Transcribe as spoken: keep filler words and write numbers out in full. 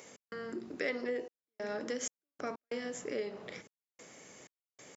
Mm, then uh, yeah, there's papayas and